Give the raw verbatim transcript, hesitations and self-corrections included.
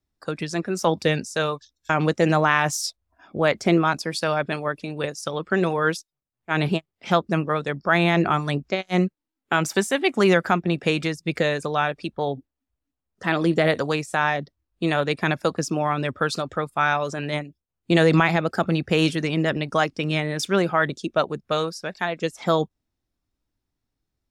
coaches and consultants. So um, within the last, what, ten months or so, I've been working with solopreneurs, trying to ha- help them grow their brand on LinkedIn, um, specifically their company pages, because a lot of people kind of leave that at the wayside. You know, they kind of focus more on their personal profiles, and then, you know, they might have a company page or they end up neglecting it. And it's really hard to keep up with both. So I kind of just help